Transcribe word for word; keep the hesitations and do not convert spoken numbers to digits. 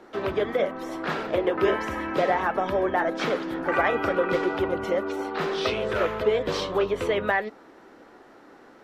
With your lips and the whips, better have a whole lot of chips, cause I ain't for no nigga giving tips. She's a bitch when you say my